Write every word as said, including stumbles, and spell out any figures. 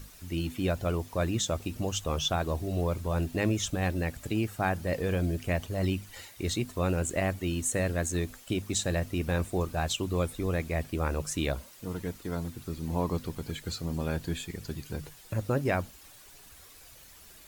díjfiatalokkal is, akik mostanság a humorban nem ismernek tréfát, de örömüket lelik, és itt van az erdélyi szervezők képviseletében Forgács Rudolf. Jó reggelt kívánok, szia! Jó reggelt kívánok, üdvözlöm a hallgatókat, és köszönöm a lehetőséget, hogy itt lett. Hát nagyjából